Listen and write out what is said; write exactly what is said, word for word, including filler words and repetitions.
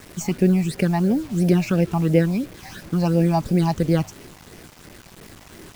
qui s'est tenu jusqu'à maintenant, Ziguinchor étant le dernier. Nous avons eu un premier atelier à